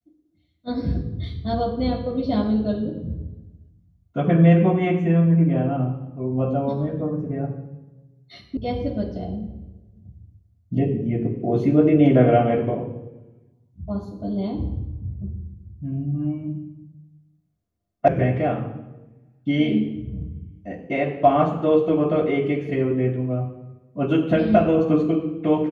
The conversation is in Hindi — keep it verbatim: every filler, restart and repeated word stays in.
अब अपने आप को भी शामिल कर लूं? तो फिर मेरे को भी एक सेव मिल गया ना, तो बचा हुआ मेरे को बच गया। कैसे बचा है? ये ये तो पॉसिबल ही नहीं लग रहा मेरे को। पॉसिबल है। हम्म कहते हैं क्या कि हम्म। ए, ए, पांच दोस्तों को तो एक एक सेव दे दूंगा, और जो छठा हम्म। दोस्त उसको टॉफी